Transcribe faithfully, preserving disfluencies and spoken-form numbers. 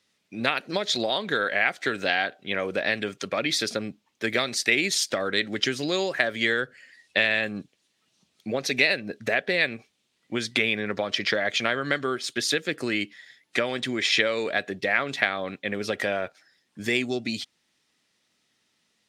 not much longer after that, you know, the end of the buddy system, the Gun Stays started, which was a little heavier. And once again, that band was gaining a bunch of traction. I remember specifically going to a show at the Downtown, and it was like a They Will Be